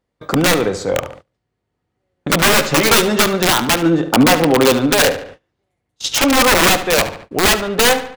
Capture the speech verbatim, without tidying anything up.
급락을 했어요. 그러니까 뭐가 재미가 있는지 없는지는 안 봤는지, 안 봐서 모르겠는데, 시청률은 올랐대요. 올랐는데,